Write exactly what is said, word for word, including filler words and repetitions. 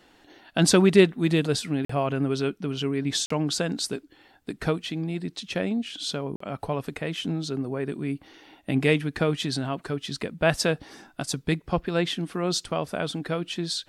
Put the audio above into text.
And so we did we did listen really hard, and there was a there was a really strong sense that, that coaching needed to change. So our qualifications and the way that we engage with coaches and help coaches get better, that's a big population for us, twelve thousand coaches.